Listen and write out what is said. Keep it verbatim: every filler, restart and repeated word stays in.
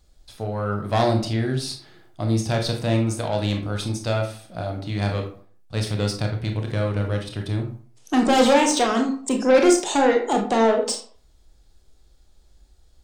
for volunteers on these types of things, the, all the in-person stuff? Um, do you have a place for those type of people to go to register too? I'm glad you asked, John. The greatest part about